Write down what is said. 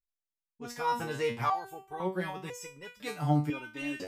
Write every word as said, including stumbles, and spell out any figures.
Wisconsin is a powerful program with a significant home field advantage